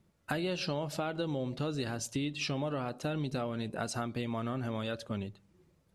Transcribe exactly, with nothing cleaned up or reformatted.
اگر شما فرد ممتازی هستید، شما راحت‌تر می‌توانید از همپیمانان حمایت کنید.